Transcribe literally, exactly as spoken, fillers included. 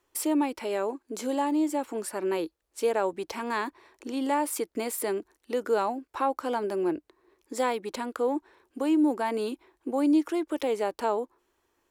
से मायथाइयाव झुलानि जाफुंसारनाय, जेराव बिथाङा लीला चिटनेसजों लोगोआव फाव खालामदोंमोन, जाय बिथांखौ बै मुगानि बयनिख्रुइ फोथायजाथाव